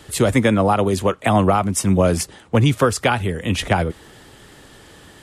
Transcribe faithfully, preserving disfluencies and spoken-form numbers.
to, I think, in a lot of ways, what Allen Robinson was when he first got here in Chicago.